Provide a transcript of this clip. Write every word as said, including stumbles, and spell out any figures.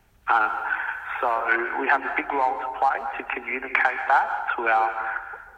Uh, so we have a big role to play to communicate that to our